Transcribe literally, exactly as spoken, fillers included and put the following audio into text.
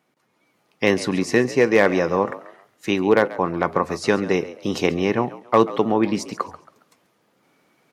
En su licencia de aviador figura con la profesión de ingeniero automovilístico.